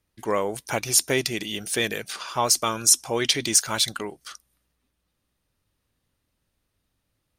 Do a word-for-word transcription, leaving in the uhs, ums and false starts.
Grove participated in Philip Hobsbawm's poetry discussion group.